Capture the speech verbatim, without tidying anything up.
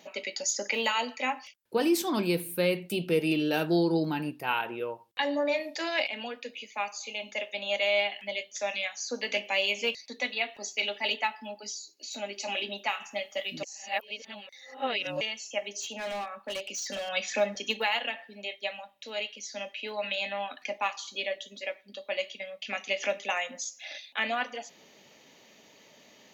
piuttosto che l'altra. Quali sono gli effetti per il lavoro umanitario? Al momento è molto più facile intervenire nelle zone a sud del paese, tuttavia queste località comunque sono diciamo limitate nel territorio. Poi si avvicinano a quelle che sono i fronti di guerra, quindi abbiamo attori che sono più o meno capaci di raggiungere appunto quelle che vengono chiamate le front lines. A nord